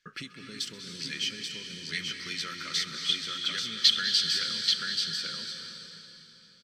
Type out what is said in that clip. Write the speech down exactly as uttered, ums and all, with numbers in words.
We're a people-based organization. We aim to please our customers. Do you have any experience in sales? Experience in sales?